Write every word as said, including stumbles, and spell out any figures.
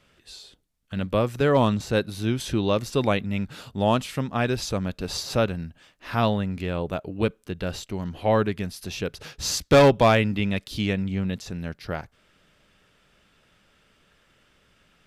And above their onset, Zeus, who loves the lightning, launched from Ida's summit a sudden, howling gale that whipped the dust storm hard against the ships, spellbinding Achaean units in their track.